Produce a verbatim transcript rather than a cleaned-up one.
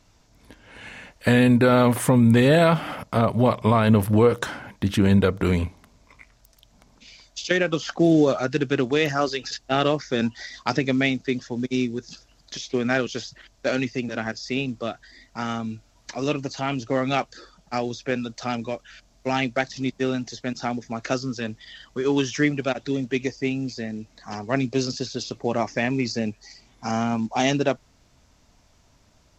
And uh, from there, uh, what line of work did you end up doing? Straight out of school, I did a bit of warehousing to start off, and I think a main thing for me with just doing that was just the only thing that I had seen. But um, a lot of the times growing up, I would spend the time got flying back to New Zealand to spend time with my cousins, and we always dreamed about doing bigger things and uh, running businesses to support our families. And um, I ended up